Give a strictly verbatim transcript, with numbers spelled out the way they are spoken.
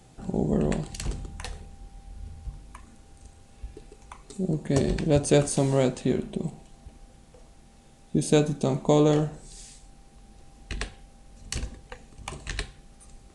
overall. Okay, let's add some red here too. You set it on color.